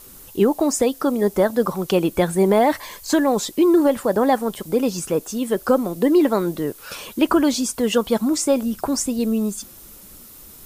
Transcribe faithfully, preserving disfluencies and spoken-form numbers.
Et au Conseil communautaire de Grand-Quel et Terres et Mers se lance une nouvelle fois dans l'aventure des législatives comme en deux mille vingt-deux. L'écologiste Jean-Pierre Mousselli, conseiller municipal